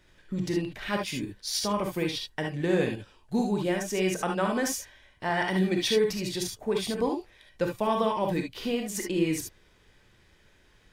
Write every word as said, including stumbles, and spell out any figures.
who didn't cut you. Start afresh and learn. Google here says anonymous uh, and her maturity is just questionable. The father of her kids is